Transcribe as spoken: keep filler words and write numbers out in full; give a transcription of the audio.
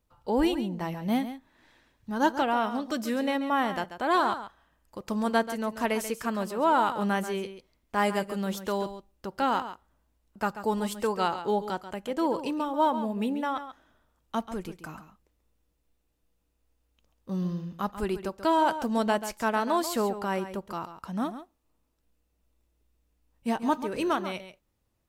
多いんだよね。まあ、だからほんとじゅうねんまえだったらこう友達の彼氏彼女は同じ大学の人とか学校の人が多かったけど、今はもうみんなアプリか、うん、アプリとか友達からの紹介とかかな。いや待ってよ、今ね